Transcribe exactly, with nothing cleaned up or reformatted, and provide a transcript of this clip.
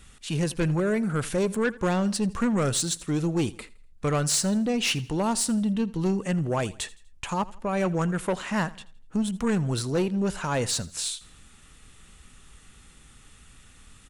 She has been wearing her favorite browns and primroses through the week, but on Sunday she blossomed into blue and white, topped by a wonderful hat whose brim was laden with hyacinths.